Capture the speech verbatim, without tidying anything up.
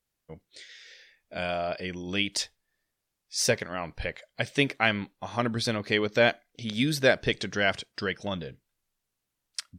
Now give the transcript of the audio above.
uh, a late second round pick. I think I'm one hundred percent okay with that. He used that pick to draft Drake London.